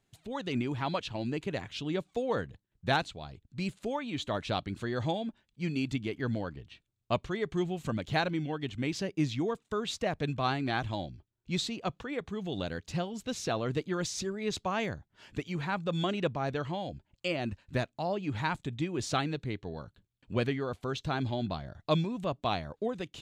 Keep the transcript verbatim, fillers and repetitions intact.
before they knew how much home they could actually afford. That's why, before you start shopping for your home, you need to get your mortgage. A pre-approval from Academy Mortgage Mesa is your first step in buying that home. You see, a pre-approval letter tells the seller that you're a serious buyer, that you have the money to buy their home, and that all you have to do is sign the paperwork. Whether you're a first-time home buyer, a move-up buyer, or the